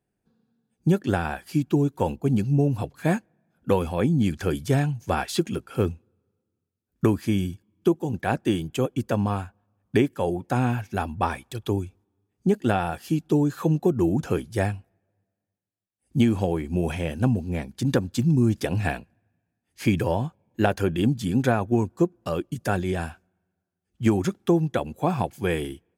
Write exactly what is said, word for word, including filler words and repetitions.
Nhất là khi tôi còn có những môn học khác, đòi hỏi nhiều thời gian và sức lực hơn. Đôi khi, tôi còn trả tiền cho Itamar để cậu ta làm bài cho tôi, nhất là khi tôi không có đủ thời gian. Như hồi mùa hè năm một nghìn chín trăm chín mươi chẳng hạn. Khi đó là thời điểm diễn ra World Cup ở Italia. Dù rất tôn trọng khóa học về